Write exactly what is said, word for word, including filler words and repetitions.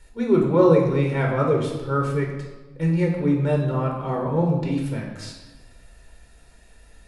We would willingly have others perfect, and yet we mend not our own defects.